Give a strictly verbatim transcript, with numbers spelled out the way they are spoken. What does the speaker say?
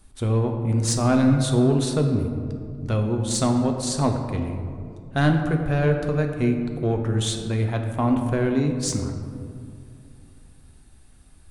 So in silence all submit, though somewhat sulkily, and prepare to vacate quarters they had found fairly snug.